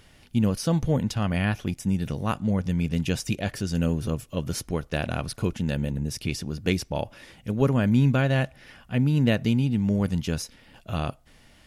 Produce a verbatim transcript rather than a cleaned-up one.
you know, at some point in time, athletes needed a lot more than me than just the X's and O's of, of the sport that I was coaching them in. In this case, it was baseball. And what do I mean by that? I mean that they needed more than just uh,